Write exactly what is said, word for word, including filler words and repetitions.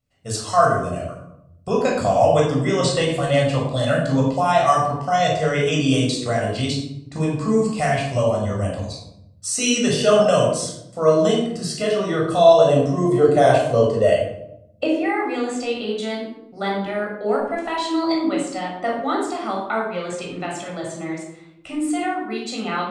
is harder than ever. Book a call with the Real Estate Financial Planner to apply our proprietary eighty-eight strategies to improve cash flow on your rentals. See the show notes for a link to schedule your call and improve your cash flow today. If you're a real estate agent, lender, or professional in Wista that wants to help our real estate investor listeners, consider reaching out